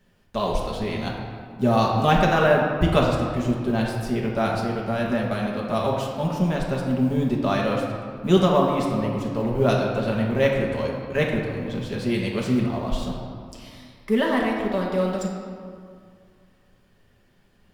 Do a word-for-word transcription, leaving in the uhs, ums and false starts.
tausta siinä. Ja no ehkä tälleen pikaisesti kysyttynä ja sitten siirrytään, siirrytään eteenpäin, niin tota, onko sun mielestä tästä niinku myyntitaidoista, millä tavalla niistä on niinku sit ollut hyötyä tässä niinku rekrytoi, rekrytoimisessa ja siinä, niinku siinä alassa? Kyllähän rekrytointi on tosi